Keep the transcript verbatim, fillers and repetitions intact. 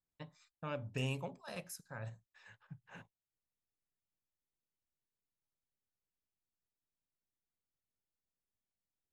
Então é bem complexo, cara.